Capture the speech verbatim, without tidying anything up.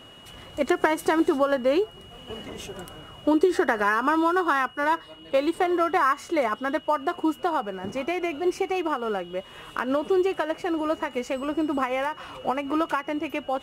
এটা প্রাইসটা আমি একটু বলে দেই, উনত্রিশশো টাকা। আমার মনে হয় আপনারা এলিফ্যান্ট রোডে আসলে আপনাদের পর্দা খুঁজতে হবে না, যেটাই দেখবেন সেটাই ভালো লাগবে। আর নতুন যে কালেকশনগুলো থাকে সেগুলো কিন্তু ভাইয়ারা অনেকগুলো কার্টন থেকে